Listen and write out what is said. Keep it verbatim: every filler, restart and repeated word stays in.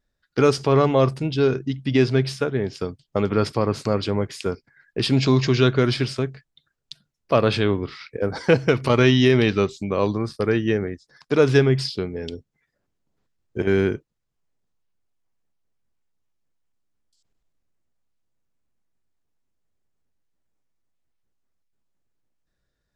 Biraz param artınca ilk bir gezmek ister ya insan. Hani biraz parasını harcamak ister. E şimdi çoluk çocuğa karışırsak para şey olur. Yani parayı yiyemeyiz aslında. Aldığımız parayı yiyemeyiz. Biraz yemek istiyorum yani. Ee,